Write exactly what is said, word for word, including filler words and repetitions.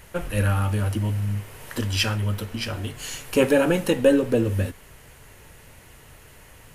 era, aveva tipo tredici anni, quattordici anni, che è veramente bello bello bello.